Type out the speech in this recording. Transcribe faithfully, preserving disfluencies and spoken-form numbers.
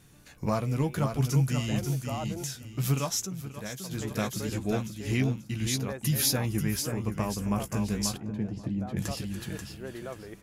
Waren er ook rapporten die, die verrasten bedrijfsresultaten die gewoon heel illustratief zijn geweest voor bepaalde markttendensen in twintig drieëntwintig.